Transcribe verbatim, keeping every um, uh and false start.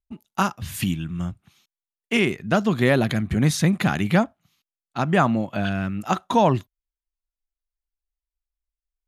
a film. E dato che è la campionessa in carica, abbiamo ehm, accolto